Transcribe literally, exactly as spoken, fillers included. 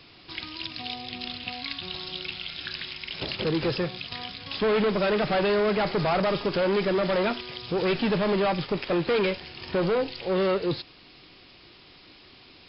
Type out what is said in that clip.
इस तरीके से स्लो हीट में पकाने का फायदा ये होगा कि आपको बार बार उसको टर्न नहीं करना पड़ेगा। वो एक ही दफा में जब आप उसको पलटेंगे तो वो उस